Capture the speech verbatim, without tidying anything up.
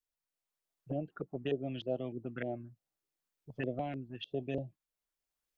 Prędko pobiegłem za róg do bramy. Zerwałem z siebie